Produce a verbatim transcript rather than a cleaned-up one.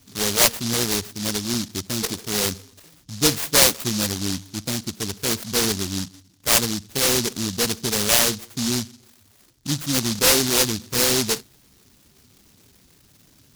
We're watching over us another week. We thank you for a good start to another week. We thank you for the first day of the week. Father, we pray that we would dedicate our lives to you each and every day, Lord. We pray that